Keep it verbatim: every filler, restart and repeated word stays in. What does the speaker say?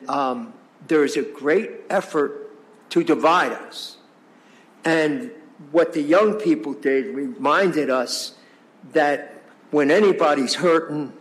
Um, there is a great effort to divide us. And what the young people did reminded us that when anybody's hurting,